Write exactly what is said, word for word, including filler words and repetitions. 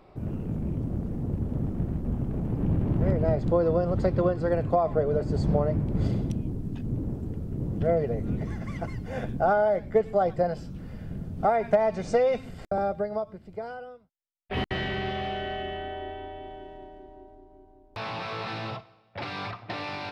Very nice. Boy, the wind looks like the winds are going to cooperate with us this morning. Very nice. All right, good flight, Dennis. All right, pads are safe. Uh, bring them up if you got them.